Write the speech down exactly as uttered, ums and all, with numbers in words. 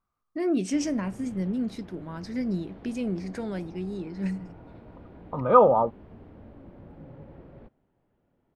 那你这是拿自己的命去赌吗？就是你，毕竟你是中了一个亿，就是啊，没有啊，